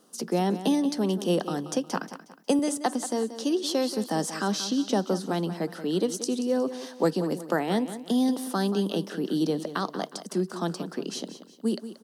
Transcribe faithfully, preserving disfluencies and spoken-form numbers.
Instagram, and twenty K on TikTok. In this episode, Kitty shares with us how she juggles running her creative studio, working with brands, and finding a creative outlet through content creation. We